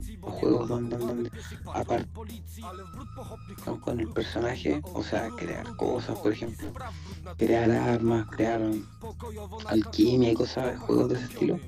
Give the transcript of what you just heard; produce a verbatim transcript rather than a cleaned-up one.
juego con, con, aparte con el personaje, o sea, crear cosas, por ejemplo, crear armas, crear alquimia y cosas, juegos de ese estilo.